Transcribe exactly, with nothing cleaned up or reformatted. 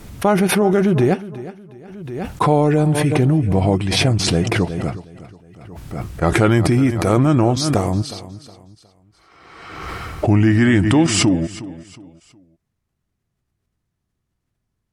Varför frågar du det? Karen fick en obehaglig känsla i kroppen. Jag kan inte hitta henne någonstans. Hon ligger inte och sov.